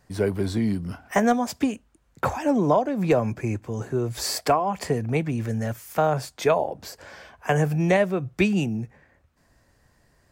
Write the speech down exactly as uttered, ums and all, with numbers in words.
over Zoom. And there must be quite a lot of young people who have started maybe even their first jobs and have never been